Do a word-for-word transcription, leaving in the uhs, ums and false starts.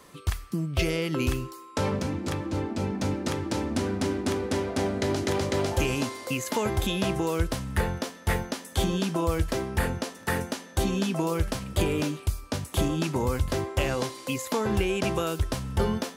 Jelly. K is for keyboard. Keyboard. Keyboard. K. Keyboard. L is for ladybug.